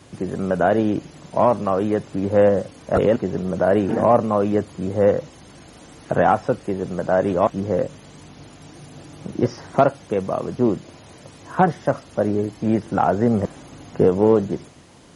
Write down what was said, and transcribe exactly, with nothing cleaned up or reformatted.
की जिम्मेदारी और नौइयत की है, एल की जिम्मेदारी और नौइयत की है, रियासत की जिम्मेदारी और की है। इस फर्क के बावजूद हर शख्स पर यह चीज लाजिम है कि वो जिस